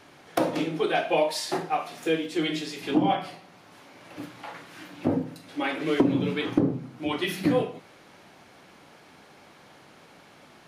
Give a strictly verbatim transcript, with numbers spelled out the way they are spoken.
You can put that box up to thirty-two inches if you like, to make the movement a little bit more difficult.